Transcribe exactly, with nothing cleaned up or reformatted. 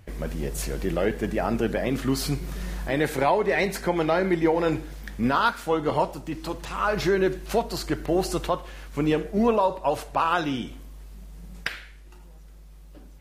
man die jetzt hier, die Leute, die andere beeinflussen. Eine Frau, die eins Komma neun Millionen Nachfolger hat und die total schöne Fotos gepostet hat von ihrem Urlaub auf Bali.